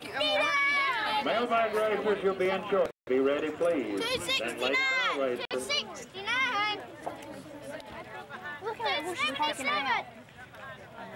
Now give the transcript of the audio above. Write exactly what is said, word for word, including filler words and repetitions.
Mailbag racers, you'll be in short. Be ready, please. two sixty-nine. two sixty-nine. Look at it. Who's parking out?